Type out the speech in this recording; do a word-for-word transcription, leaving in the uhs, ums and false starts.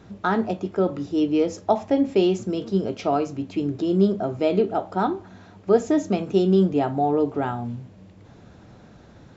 Unethical behaviours often face making a choice between gaining a valued outcome versus maintaining their moral ground